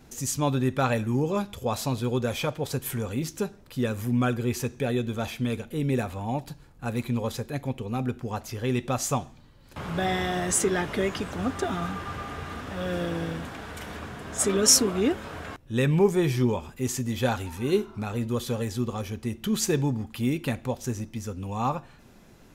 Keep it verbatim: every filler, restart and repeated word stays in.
L'investissement de départ est lourd, trois cents euros d'achat pour cette fleuriste qui avoue malgré cette période de vache maigre aimer la vente avec une recette incontournable pour attirer les passants. Ben, c'est l'accueil qui compte, hein. euh, c'est le sourire. Les mauvais jours, et c'est déjà arrivé, Marie doit se résoudre à jeter tous ses beaux bouquets, qu'importe ses épisodes noirs.